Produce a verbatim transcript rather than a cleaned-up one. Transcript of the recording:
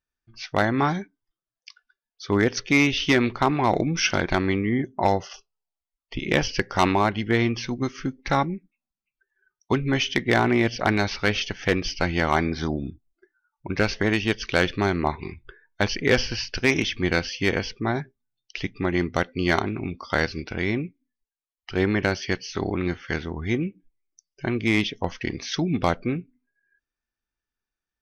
Zweimal. So, jetzt gehe ich hier im Kamera-Umschalter-Menü auf die erste Kamera, die wir hinzugefügt haben, und möchte gerne jetzt an das rechte Fenster hier ranzoomen. Und das werde ich jetzt gleich mal machen. Als erstes drehe ich mir das hier erstmal, klicke mal den Button hier an, umkreisen, drehen, drehe mir das jetzt so ungefähr so hin, dann gehe ich auf den Zoom-Button